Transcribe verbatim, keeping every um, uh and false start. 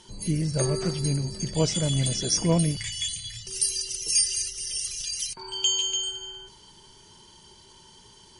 i izda otadžbinu i posramljeno se skloni.